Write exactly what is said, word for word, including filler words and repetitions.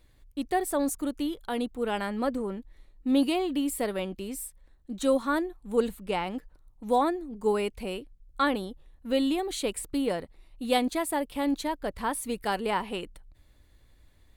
इतर संस्कृती आणि पुराणांमधून Miguel D Cervantes, Johan वुल्फगँग von Goethe आणि विल्यम शेक्सपियर यांच्यासारख्यांच्या कथा स्वीकारल्या आहेत.